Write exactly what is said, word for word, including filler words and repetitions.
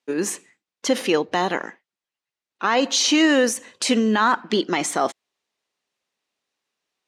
choose to feel better. I choose to not beat myself